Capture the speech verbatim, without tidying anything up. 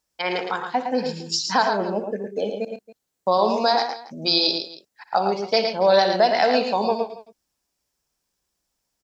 يعني أنا حاسة إن الشعب المصري تافه، فهُم بي أو مش تافه، هو غلبان أوي فهُم